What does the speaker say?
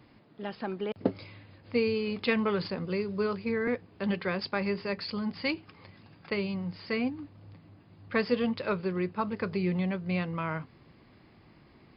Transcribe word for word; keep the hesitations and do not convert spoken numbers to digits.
The General Assembly will hear an address by His Excellency Thein Sein, President of the Republic of the Union of Myanmar.